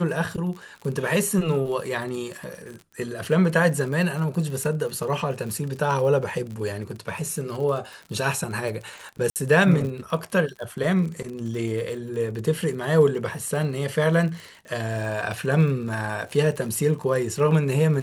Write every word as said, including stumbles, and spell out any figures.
لاخره كنت بحس انه يعني آه، الافلام بتاعت زمان انا ما كنتش بصدق بصراحه التمثيل بتاعها ولا بحبه، يعني كنت بحس ان هو مش احسن حاجه. بس ده مم. من اكتر الافلام اللي اللي بتفرق معايا واللي بحسها ان هي فعلا آه، افلام آه، فيها تمثيل كويس، رغم ان هي من